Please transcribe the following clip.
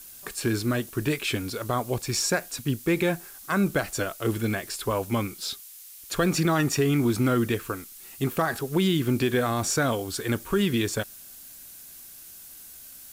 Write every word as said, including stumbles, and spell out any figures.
Marketers make predictions about what is set to be bigger and better over the next twelve months. twenty nineteen was no different. In fact, we even did it ourselves in a previous episode.